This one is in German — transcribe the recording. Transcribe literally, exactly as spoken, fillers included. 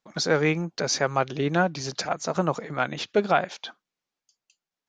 Besorgniserregend, dass Herr Madlener diese Tatsache noch immer nicht begreift.